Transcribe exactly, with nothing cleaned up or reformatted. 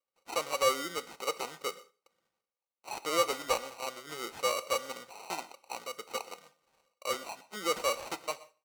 som har været ude med det større tandtand. Steder ved de lange har mulighed for at komme med en helt andre detaljer. Og det yder sig